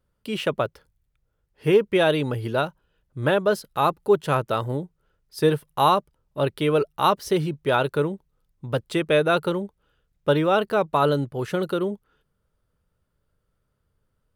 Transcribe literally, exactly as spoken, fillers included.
की शपथ। हे प्यारी महिला, मैं बस आपको चाहता हूँ, सिर्फ़ आप और केवल आप से ही प्यार करूँ, बच्चे पैदा करूँ, परिवार का पालन पोषण करूँ।